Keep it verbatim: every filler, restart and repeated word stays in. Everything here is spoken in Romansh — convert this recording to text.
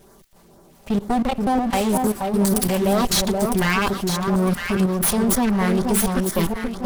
Pil publicum eis in deletg da tutlar sto produziuns harmonicas e perfettas.